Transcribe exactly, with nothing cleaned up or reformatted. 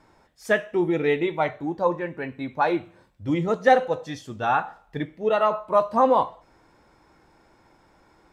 set to be ready by two thousand twenty-five two thousand twenty-five सुधा त्रिपुरार प्रथम